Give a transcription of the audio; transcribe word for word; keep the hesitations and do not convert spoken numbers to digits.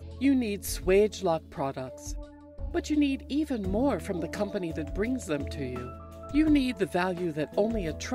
You need Swagelok products, but you need even more from the company that brings them to you. You need the value that only a